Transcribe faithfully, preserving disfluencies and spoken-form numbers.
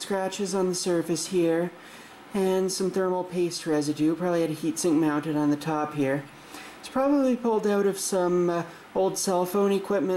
scratches on the surface here, and some thermal paste residue. Probably had a heatsink mounted on the top here. It's probably pulled out of some uh, old cell phone equipment